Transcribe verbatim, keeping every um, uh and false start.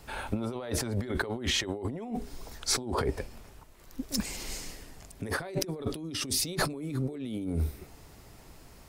Називається збірка «Вище вогню». Слухайте. Нехай ти вартуєш усіх моїх болінь,